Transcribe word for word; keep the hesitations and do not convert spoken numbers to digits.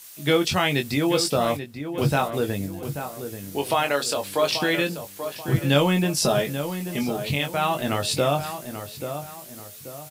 go trying to deal with stuff without living in it. We'll find ourselves frustrated with no end in sight, and we'll camp out in our stuff.